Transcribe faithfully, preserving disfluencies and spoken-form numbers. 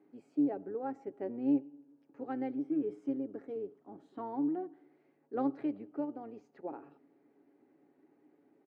ici à Blois cette année, pour analyser et célébrer ensemble l'entrée du corps dans l'histoire.